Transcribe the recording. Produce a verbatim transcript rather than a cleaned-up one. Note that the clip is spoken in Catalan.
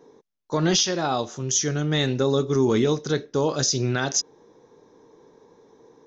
Coneixerà el funcionament de la grua i el tractor assignats.